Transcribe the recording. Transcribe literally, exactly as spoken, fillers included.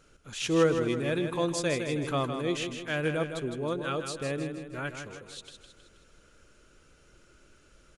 Assuredly, Ned and Conseil in combination added up to one outstanding naturalist.